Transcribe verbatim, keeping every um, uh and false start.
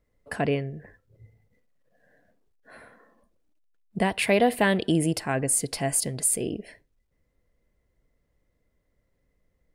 cut in. That traitor found easy targets to test and deceive.